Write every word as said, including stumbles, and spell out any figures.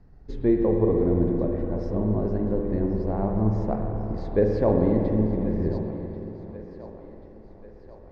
Respeito ao programa de qualificação, nós ainda temos a avançar, especialmente no que diz respeito